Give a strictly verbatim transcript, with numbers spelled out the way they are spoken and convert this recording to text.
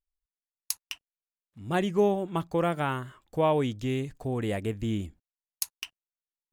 Marigũ makũraga kwa ũingĩ kũrĩa Gĩthii.